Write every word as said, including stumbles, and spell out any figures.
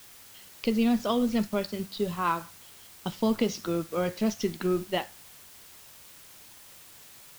Because, you know, it's always important to have a focus group or a trusted group that